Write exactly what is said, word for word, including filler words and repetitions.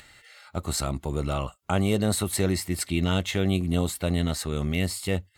Ako sám povedal, ani jeden socialistický náčelník neostane na svojom mieste